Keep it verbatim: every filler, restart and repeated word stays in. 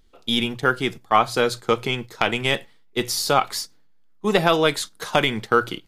eating turkey, the process, cooking, cutting it, it sucks. Who the hell likes cutting turkey?